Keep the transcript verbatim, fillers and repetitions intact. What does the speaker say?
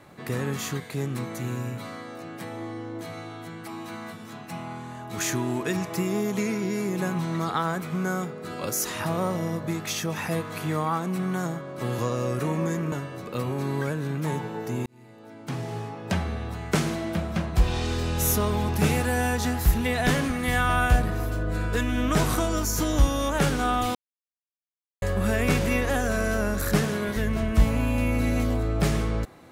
Quero شو كنتي وشو قلتيلي لما قعدنا واصحابك شو حكيوا عنا وغاروا منا بأول مدي. صوتي راجف لأني عارف إنه خلصوا هالعمر وهيدي